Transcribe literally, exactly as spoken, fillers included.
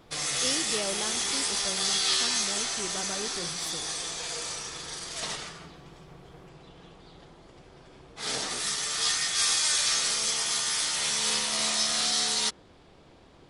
এই দেওলাংখুই উপন্যাসখন মই কেইবাবাৰো পঢ়িছোঁ।